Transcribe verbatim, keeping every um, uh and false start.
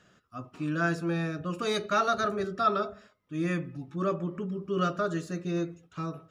अब कीड़ा इसमें दोस्तों ये कल अगर मिलता ना तो ये पूरा बुट्टू बुट्टू रहता, जैसे कि था